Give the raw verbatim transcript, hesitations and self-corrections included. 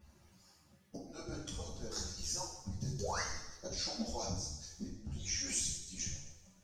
Nebeut-trot ur c'hizhañ peotramp a chom c'hoazh, met plijus, dija.